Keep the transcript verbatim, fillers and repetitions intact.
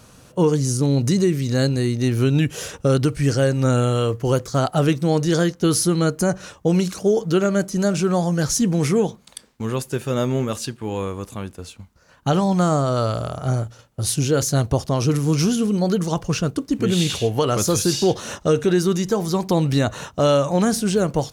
Horizon d'Ille-et-Vilaine et il est venu euh, depuis Rennes euh, pour être avec nous en direct ce matin au micro de la matinale. Je l'en remercie. Bonjour. Bonjour Stéphane Hamon, merci pour euh, votre invitation. Alors on a euh, un, un sujet assez important. Je vais juste vous demander de vous rapprocher un tout petit peu oui, du micro. Voilà, ça c'est pour euh, que les auditeurs vous entendent bien. Euh, on a un sujet important